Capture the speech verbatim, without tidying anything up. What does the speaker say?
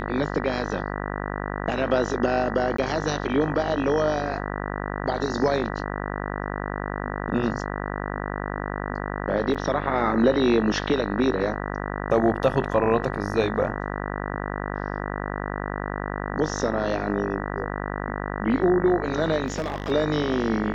الناس تجهزها. انا بز- ب- بجهزها في اليوم بقى اللي هو بعد اسبوعين. امم فدي بصراحه عامله لي مشكله كبيره يعني. طب وبتاخد قراراتك ازاي بقى؟ بص انا يعني بيقولوا ان انا انسان عقلاني